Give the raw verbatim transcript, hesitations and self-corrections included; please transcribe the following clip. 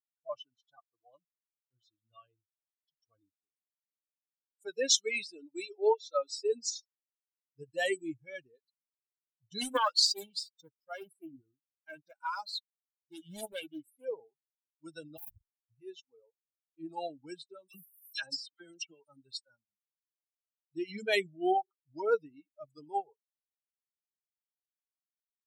Colossians chapter one, verses nine to twenty-four. For this reason, we also, since the day we heard it, do not cease to pray for you and to ask that you may be filled with the knowledge of His will in all wisdom and spiritual understanding, that you may walk worthy of the Lord,